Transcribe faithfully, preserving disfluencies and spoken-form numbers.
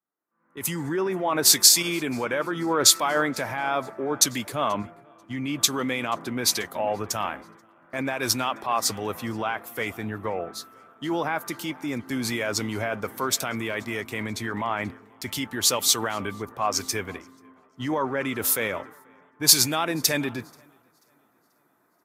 If you really want to succeed in whatever you are aspiring to have or to become, you need to remain optimistic all the time. And that is not possible if you lack faith in your goals. You will have to keep the enthusiasm you had the first time the idea came into your mind to keep yourself surrounded with positivity. You are ready to fail. This is not intended to